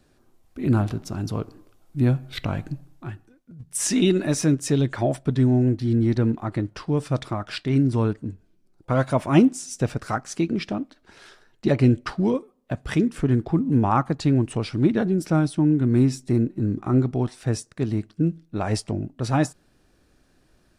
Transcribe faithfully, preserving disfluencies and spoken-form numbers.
beinhaltet sein sollten. Wir steigen ein. Zehn essentielle Kaufbedingungen, die in jedem Agenturvertrag stehen sollten. Paragraph eins ist der Vertragsgegenstand. Die Agentur erbringt für den Kunden Marketing- und Social-Media-Dienstleistungen gemäß den im Angebot festgelegten Leistungen. Das heißt,